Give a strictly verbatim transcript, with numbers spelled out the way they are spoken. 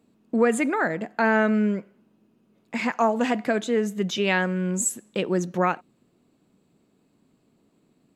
was ignored. Um, all the head coaches, the G Ms, it was brought